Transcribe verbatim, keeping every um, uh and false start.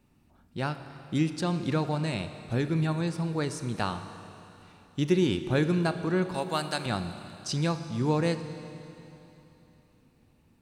약 일 점 일억 원의 벌금형을 선고했습니다. 이들이 벌금 납부를 거부한다면 징역 육 월에